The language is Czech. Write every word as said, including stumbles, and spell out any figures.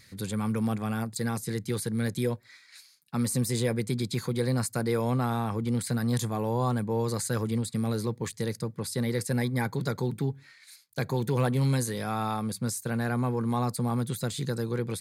protože mám doma dvanáct, třináctiletýho, sedmiletýho a myslím si, že aby ty děti chodili na stadion a hodinu se na ně řvalo, anebo zase hodinu s nima lezlo po čtyřech, to prostě nejde, chce najít nějakou takovou tu, takovou tu hladinu mezi a my jsme s trenérama odmala, co máme tu starší kategorii, prostě